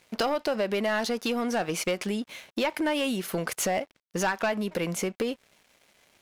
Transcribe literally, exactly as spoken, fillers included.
tohoto webináře ti Honza vysvětlí, jak na její funkce, základní principy